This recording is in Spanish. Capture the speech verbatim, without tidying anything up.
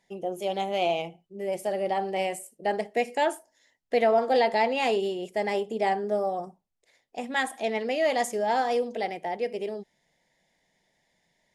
intenciones de, de hacer grandes, grandes pescas, pero van con la caña y están ahí tirando. Es más, en el medio de la ciudad hay un planetario que tiene un